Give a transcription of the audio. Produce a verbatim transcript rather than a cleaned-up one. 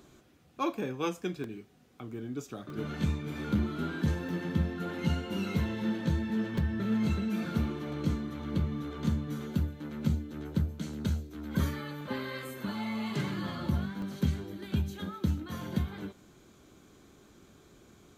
Okay, let's continue. I'm getting distracted.